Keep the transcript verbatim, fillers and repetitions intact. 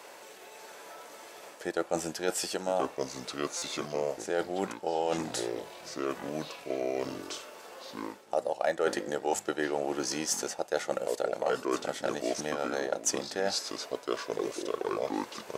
Peter konzentriert sich immer. Peter konzentriert sich immer. Sehr gut und sehr gut und hat auch eindeutig eine Wurfbewegung, wo du siehst, das hat er schon öfter gemacht. Wahrscheinlich mehrere Jahrzehnte. Das hat er schon öfter gemacht.